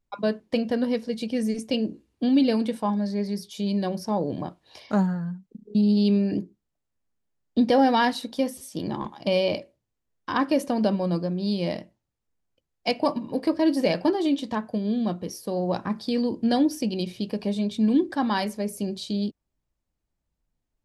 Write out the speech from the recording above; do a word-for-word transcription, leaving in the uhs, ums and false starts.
acaba tentando refletir que existem um milhão de formas de existir, não só uma. Aham. E então eu acho que assim, ó, é, a questão da monogamia é qua- o que eu quero dizer é quando a gente tá com uma pessoa, aquilo não significa que a gente nunca mais vai sentir